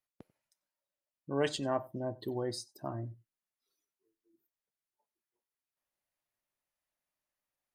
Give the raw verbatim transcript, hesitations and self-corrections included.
Rich enough not to waste time.